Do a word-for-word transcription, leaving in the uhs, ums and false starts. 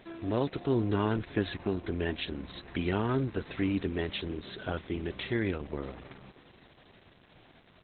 multiple non-physical dimensions beyond the three dimensions of the material world.